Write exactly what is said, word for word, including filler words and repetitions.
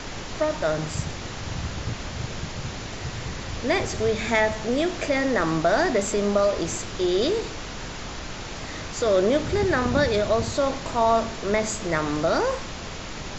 protons. Next, we have nuclear number. The symbol is A. So nuclear number is also called mass number.